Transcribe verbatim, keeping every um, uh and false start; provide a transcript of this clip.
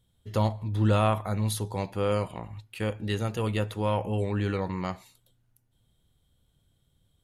Temps, Boulard annonce aux campeurs que des interrogatoires auront lieu le lendemain.